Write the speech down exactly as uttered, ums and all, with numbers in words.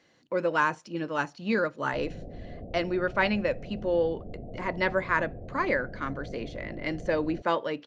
or the last, you know, the last year of life, and we were finding that people had never had a prior conversation, and so we felt like